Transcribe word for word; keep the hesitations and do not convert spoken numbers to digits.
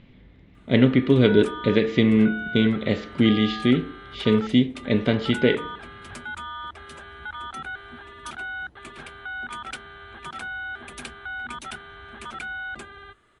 I know people have the exact same name as Gui Lishui, Shen Si, and Tan Chi Tae.